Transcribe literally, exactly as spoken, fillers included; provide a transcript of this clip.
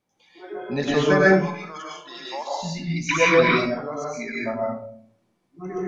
Nel suo tempo filosofo dei fossili sia l'origine della scherma.